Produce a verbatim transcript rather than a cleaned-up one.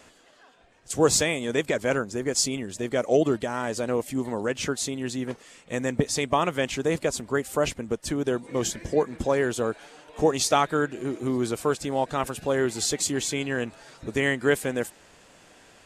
it's worth saying, you know, they've got veterans, they've got seniors, they've got older guys. I know a few of them are redshirt seniors even. And then Saint Bonaventure, they've got some great freshmen, but two of their most important players are Courtney Stockard, who, who is a first-team all-conference player, who's a six-year senior, and with Aaron Griffin, they're